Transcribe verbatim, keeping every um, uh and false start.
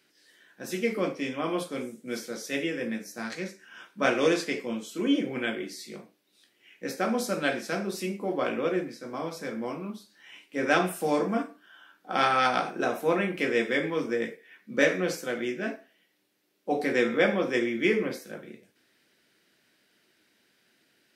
Así que continuamos con nuestra serie de mensajes, valores que construyen una visión. Estamos analizando cinco valores, mis amados hermanos, que dan forma a la forma en que debemos de ver nuestra vida o que debemos de vivir nuestra vida.